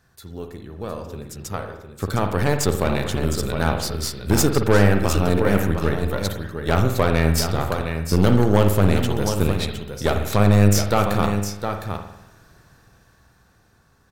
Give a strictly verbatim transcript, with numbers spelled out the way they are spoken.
To look at your wealth in its entirety. For comprehensive financial news and analysis, visit the brand behind every great investor, yahoo finance dot com, the number one financial destination, yahoo finance dot com.